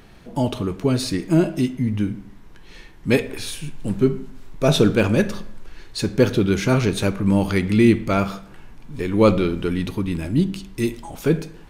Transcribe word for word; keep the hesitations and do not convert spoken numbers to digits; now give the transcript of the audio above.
entre le point C un et U deux. Mais on ne peut pas se le permettre. Cette perte de charge est simplement réglée par les lois de, de l'hydrodynamique et en fait,